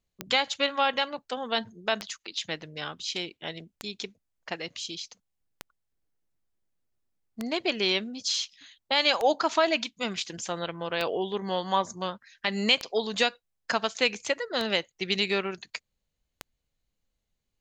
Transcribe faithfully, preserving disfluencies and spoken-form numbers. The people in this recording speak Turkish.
Gerçi benim vardiyam yoktu ama ben ben de çok içmedim ya. Bir şey yani bir iki kadeh bir şey içtim. Ne bileyim hiç yani o kafayla gitmemiştim sanırım oraya. Olur mu olmaz mı? Hani net olacak kafasıyla gitse de mi? Evet, dibini görürdük.